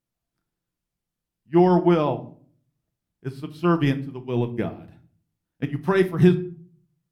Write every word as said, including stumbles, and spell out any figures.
Your will is subservient to the will of God. And you pray for his